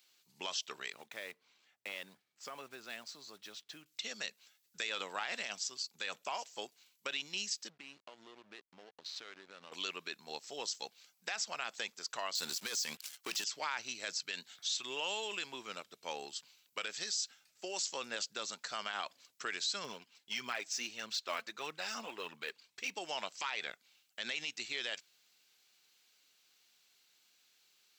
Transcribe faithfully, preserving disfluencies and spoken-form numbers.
blustery, okay? And some of his answers are just too timid. They are the right answers. They are thoughtful, but he needs to be a little bit more assertive and a little bit more forceful. That's what I think this Carson is missing, which is why he has been slowly moving up the polls. But if his forcefulness doesn't come out pretty soon, you might see him start to go down a little bit. People want a fighter, and they need to hear that